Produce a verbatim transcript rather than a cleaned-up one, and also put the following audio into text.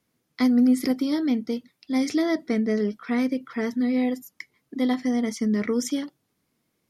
Administrativamente, la isla depende del krai de Krasnoyarsk de la Federación de Rusia.